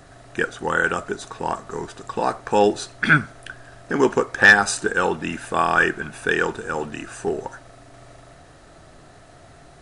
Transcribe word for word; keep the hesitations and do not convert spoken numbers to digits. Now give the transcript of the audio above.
gets wired up, its clock goes to clock pulse. Then we'll put pass to L D five and fail to L D four.